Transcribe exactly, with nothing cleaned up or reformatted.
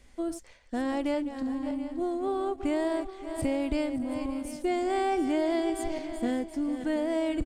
Seremos fieles a tu verdad.